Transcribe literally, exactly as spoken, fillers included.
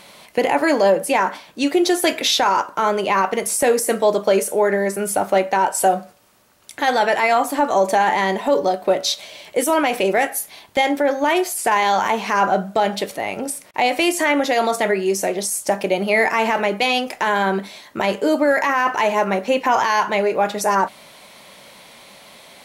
If it ever loads, yeah, you can just like shop on the app, and it's so simple to place orders and stuff like that. So I love it. I also have Ulta and HauteLook, which is one of my favorites. Then for lifestyle, I have a bunch of things. I have FaceTime, which I almost never use, so I just stuck it in here. I have my bank, um, my Uber app, I have my PayPal app, my Weight Watchers app.